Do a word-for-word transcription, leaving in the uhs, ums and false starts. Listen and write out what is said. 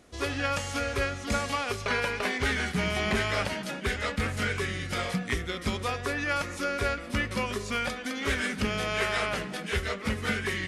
Ya eres la más querida, mi muñeca preferida, y de todas ellas eres mi consentida.